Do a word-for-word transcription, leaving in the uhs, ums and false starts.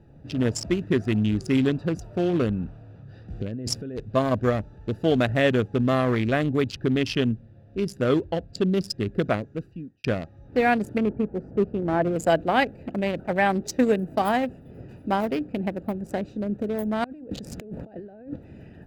Indigenous speakers in New Zealand has fallen. Glenys Philip-Barbara, the former head of the Maori Language Commission, is though optimistic about the future. There aren't as many people speaking Māori as I'd like. I mean, around two in five Māori can have a conversation in Te Reo Māori, which is still quite low.